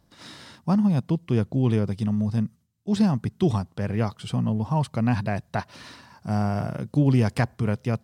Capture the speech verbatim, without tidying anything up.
Vanhoja tuttuja kuulijoitakin on muuten useampi tuhat per jakso. Se on ollut hauska nähdä, että ää, kuulijakäppyrät